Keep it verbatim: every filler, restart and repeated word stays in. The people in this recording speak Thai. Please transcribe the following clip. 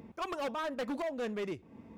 ก็มึงเอาบ้านไปกูก็เอาเงินไปดิ